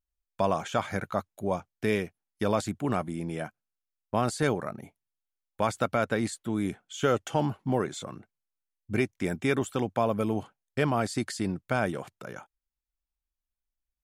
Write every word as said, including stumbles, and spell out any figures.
pala shaherkakkua, tee ja lasi punaviiniä, vaan seurani. Vastapäätä istui Sir Tom Morrison, brittien tiedustelupalvelu M I sixin pääjohtaja.